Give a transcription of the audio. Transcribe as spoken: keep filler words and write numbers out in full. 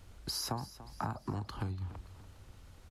cent à Montreuil